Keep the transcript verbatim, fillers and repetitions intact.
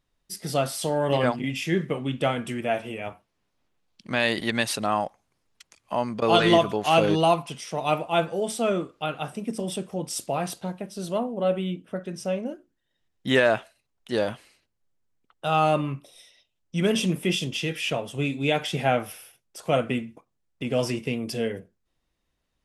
because I saw it on Yeah, YouTube, but we don't do that here. mate, you're missing out. I'd love, Unbelievable I'd food. love to try. I've, I've also, I, I think it's also called spice packets as well. Would I be correct in saying that? Yeah, yeah. Um, you mentioned fish and chip shops. We, we actually have. It's quite a big, big Aussie thing too.